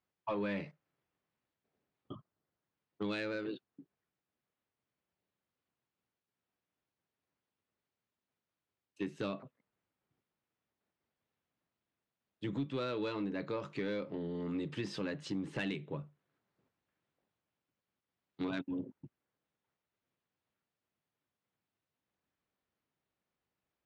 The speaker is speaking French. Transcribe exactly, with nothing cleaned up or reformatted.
Ah ouais. Ouais, ouais, ouais. C'est ça. Du coup, toi, ouais, on est d'accord que on est plus sur la team salée, quoi. Ouais, bon.